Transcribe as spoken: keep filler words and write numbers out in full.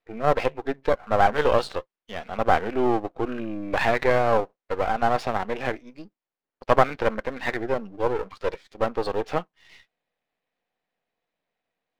لان انا بحبه جدا، انا بعمله اصلا، يعني انا بعمله بكل حاجه، وببقى انا مثلا عاملها بايدي. طبعا انت لما تعمل حاجه بايدك الموضوع بيبقى مختلف، تبقى انت زريتها.